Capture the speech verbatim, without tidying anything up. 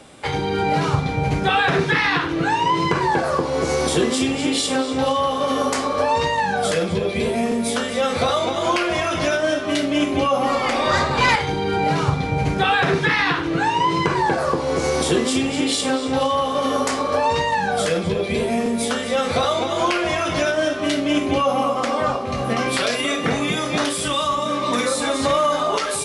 真情也像我，这不变只要好不了的秘密话。真情也像我，这不变只要好不了的秘密话。